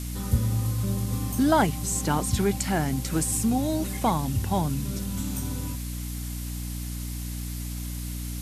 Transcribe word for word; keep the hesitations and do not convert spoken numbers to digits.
Life starts to return to a small farm pond.